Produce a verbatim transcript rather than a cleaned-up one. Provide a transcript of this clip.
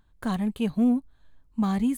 કારણ કે હું મારી